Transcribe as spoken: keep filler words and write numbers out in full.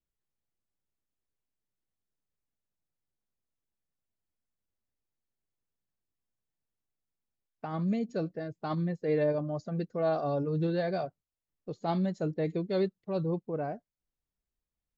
शाम में ही चलते हैं, शाम में सही रहेगा, मौसम भी थोड़ा लूज हो जाएगा। तो शाम में चलते हैं क्योंकि अभी थोड़ा धूप हो रहा है।